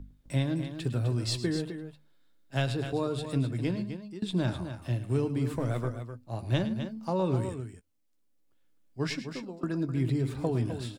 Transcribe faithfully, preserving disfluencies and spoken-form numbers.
and to the Holy Spirit, as it was in the beginning, is now, and will be forever. Amen. Alleluia. Worship the Lord in the beauty of holiness.